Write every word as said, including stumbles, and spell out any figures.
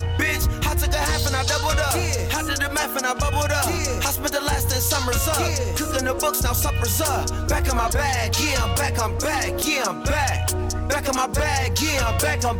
Bitch, I took a half and I doubled up. Yeah. I did the math and I bubbled up. Yeah. I spent the last ten summers up. Yeah. Cooking the books, now supper's up. Back in my bag, yeah, I'm back, I'm back, yeah, I'm back. Back in my bag, yeah, I'm back, I'm